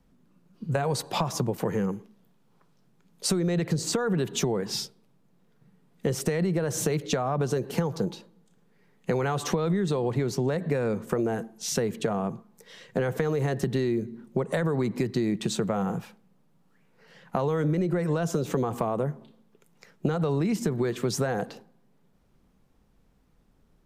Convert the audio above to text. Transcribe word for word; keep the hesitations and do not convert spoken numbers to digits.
That was possible for him. So he made a conservative choice. Instead, he got a safe job as an accountant. And when I was twelve years old, he was let go from that safe job. And our family had to do whatever we could do to survive. I learned many great lessons from my father, not the least of which was that